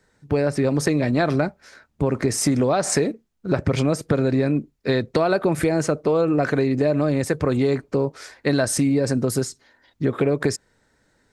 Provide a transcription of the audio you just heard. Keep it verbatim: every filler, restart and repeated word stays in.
puedas, digamos, engañarla, porque si lo hace, las personas perderían eh, toda la confianza, toda la credibilidad, ¿no? En ese proyecto, en las sillas. Entonces, yo creo que